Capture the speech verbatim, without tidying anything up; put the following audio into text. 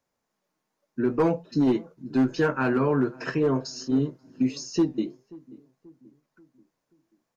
Le banquier devient alors le créancier du cédé.